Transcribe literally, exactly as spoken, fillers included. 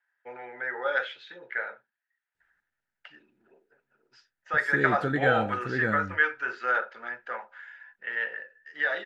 no meio oeste, assim, cara. Que, sabe, sei, aquelas tô ligado, bombas, tô assim, ligado. Quase no meio do deserto, né? Então, é, e aí